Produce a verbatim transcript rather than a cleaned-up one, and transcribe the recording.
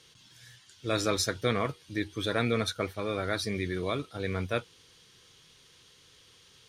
Les del sector nord disposaran d'un escalfador de gas individual alimentat